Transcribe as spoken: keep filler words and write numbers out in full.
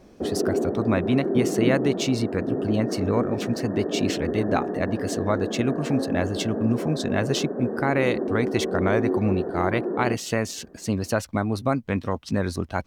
și că asta tot mai bine, e să ia decizii pentru clienții lor în funcție de cifre, de date, adică să vadă ce lucru funcționează, ce lucru nu funcționează și în care proiecte și canale de comunicare are sens să investească mai mulți bani pentru a obține rezultate